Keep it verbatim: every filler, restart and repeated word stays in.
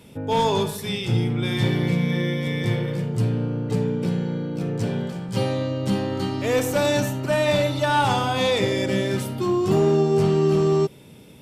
posible. Esa estrella